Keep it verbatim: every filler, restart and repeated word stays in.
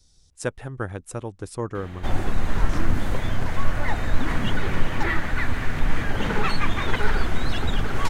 September had settled disorder among the